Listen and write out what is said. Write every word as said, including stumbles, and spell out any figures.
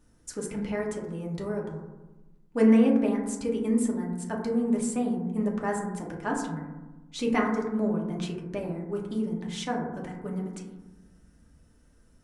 was comparatively endurable. When they advanced to the insolence of doing the same in the presence of the customer, she found it more than she could bear with even a show of equanimity.